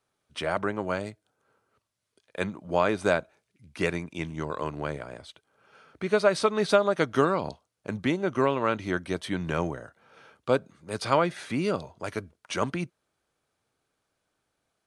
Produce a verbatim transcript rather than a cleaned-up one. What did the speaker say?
jabbering away. And why is that getting in your own way, I asked. Because I suddenly sound like a girl, and being a girl around here gets you nowhere. But it's how I feel, like a jumpy